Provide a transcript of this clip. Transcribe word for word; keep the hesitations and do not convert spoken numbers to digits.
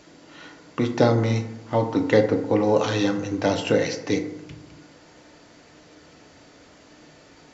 Please tell me how to get to Kolam Ayer Industrial Estate.